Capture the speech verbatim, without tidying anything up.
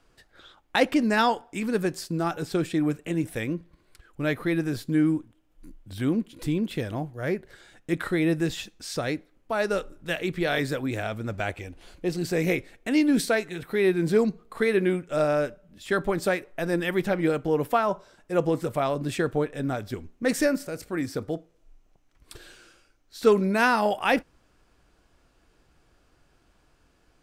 I can now, even if it's not associated with anything, when I created this new Zoom team channel, right, it created this site by the, the A P Is that we have in the back end. Basically saying, hey, any new site that's created in Zoom, create a new uh, SharePoint site, and then every time you upload a file, it uploads the file into SharePoint and not Zoom. Makes sense? That's pretty simple. So now I